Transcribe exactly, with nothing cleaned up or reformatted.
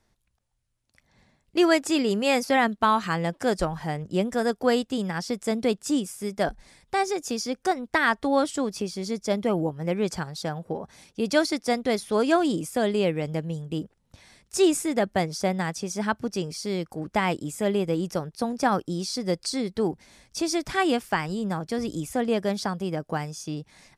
利未记里面虽然包含了各种很严格的规定啊，是针对祭司的，但是其实更大多数其实是针对我们的日常生活，也就是针对所有以色列人的命令。祭祀的本身啊，其实它不仅是古代以色列的一种宗教仪式的制度，其实它也反映哦，就是以色列跟上帝的关系。